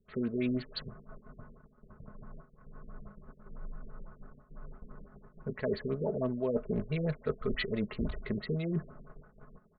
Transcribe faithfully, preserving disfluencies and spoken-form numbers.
for these. Okay, so we've got one working here, so push any key to continue.